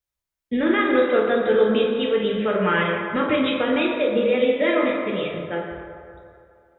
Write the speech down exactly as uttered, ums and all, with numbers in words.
Non hanno soltanto l'obiettivo di informare, ma principalmente di realizzare un'esperienza.